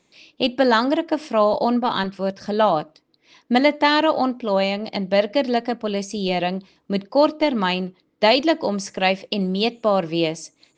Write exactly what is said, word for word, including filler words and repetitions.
het belangrike vrae onbeantwoord gelaat. Militêre ontplooiing en burgerlike polisieering moet korttermyn duidelik omskryf en meetbaar wees.